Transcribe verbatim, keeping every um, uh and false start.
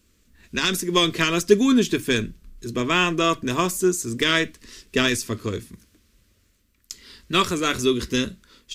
Na amse geworden Kalas de gut nicht finden. Es bewahren dort, ne hast es, es geht, Geist verkaufen. Noch eine Sache sage ich dir,